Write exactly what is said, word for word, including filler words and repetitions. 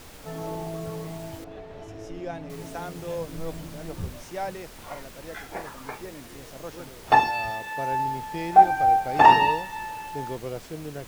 Que se sigan egresando nuevos funcionarios policiales para la tarea que ustedes también tienen, el desarrollo. Para, para el Ministerio, para el país todo, la incorporación de una